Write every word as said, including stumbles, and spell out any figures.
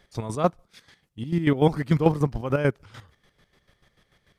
назад, и он каким-то образом попадает